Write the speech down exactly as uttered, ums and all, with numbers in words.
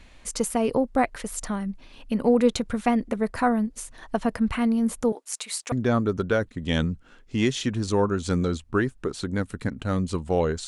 to say all breakfast time in order to prevent the recurrence of her companion's thoughts to strike. Down to the deck again, he issued his orders in those brief but significant tones of voice